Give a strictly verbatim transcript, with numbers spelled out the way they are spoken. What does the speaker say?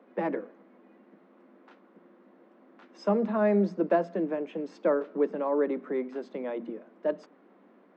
better. Sometimes the best inventions start with an already pre-existing idea. That's